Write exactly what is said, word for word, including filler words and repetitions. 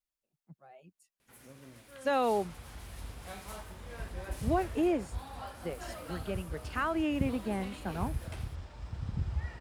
right? So, what is this? We're getting retaliated against, I don't know.